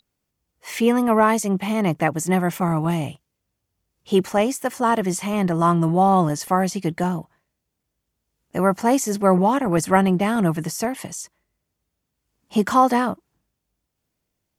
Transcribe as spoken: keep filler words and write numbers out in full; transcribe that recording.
feeling a rising panic that was never far away. He placed the flat of his hand along the wall as far as he could go. There were places where water was running down over the surface. He called out,